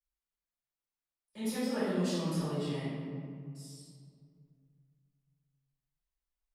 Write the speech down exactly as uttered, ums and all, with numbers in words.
In terms of, like, emotional intelligence